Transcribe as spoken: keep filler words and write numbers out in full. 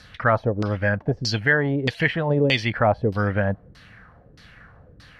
crossover event. This is a very efficiently lazy crossover event.